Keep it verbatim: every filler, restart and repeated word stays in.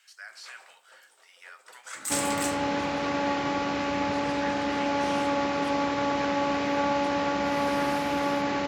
It's that simple. The uh, promo.